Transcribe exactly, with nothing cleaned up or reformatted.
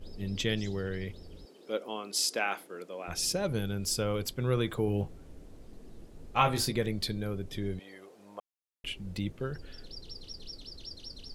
in January, but on staff for the last seven. And so it's been really cool, obviously getting to know the two of you much deeper.